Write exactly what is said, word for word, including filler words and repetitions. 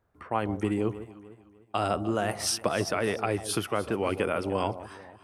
Prime Video uh, less, but I, I, I subscribe to it, well, I get that as well.